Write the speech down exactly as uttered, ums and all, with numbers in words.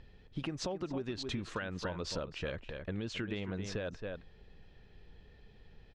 He consulted with his two friends on the subject, and Mister Damon said,